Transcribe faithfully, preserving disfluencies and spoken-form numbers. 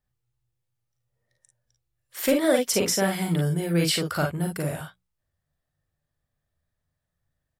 Finn havde ikke tænkt sig at have noget med Rachel Cotton at gøre.